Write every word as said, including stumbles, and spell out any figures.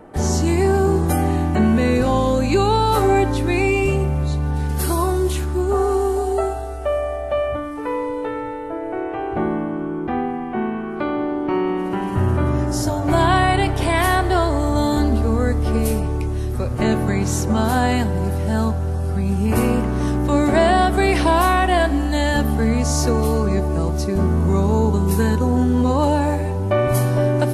Smile you've helped create, for every heart and every soul you've helped to grow a little more.